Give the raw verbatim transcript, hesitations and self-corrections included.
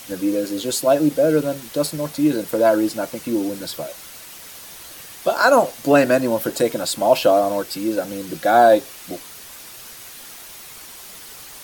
Benavidez is just slightly better than Dustin Ortiz, and for that reason, I think he will win this fight. But I don't blame anyone for taking a small shot on Ortiz. I mean, the guy